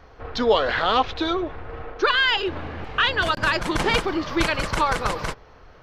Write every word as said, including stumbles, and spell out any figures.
Do I have to? Drive! I know a guy who'll pay for these Regalis cargoes.